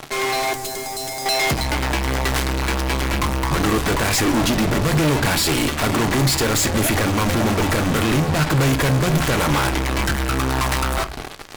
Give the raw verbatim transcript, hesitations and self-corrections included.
Menurut data hasil uji di berbagai lokasi, agrogen secara signifikan mampu memberikan berlimpah kebaikan bagi tanaman.